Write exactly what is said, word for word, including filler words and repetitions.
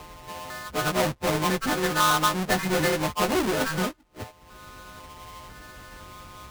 Pues a ver, por el hecho de una mamita si lo vemos con ellos, ¿no?